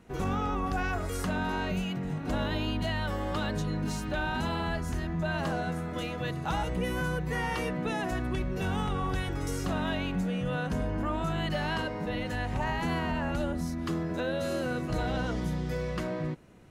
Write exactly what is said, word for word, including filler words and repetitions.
Go outside, lie down watching the stars above. We would argue all day, but we knew inside we were brought up in a house of love.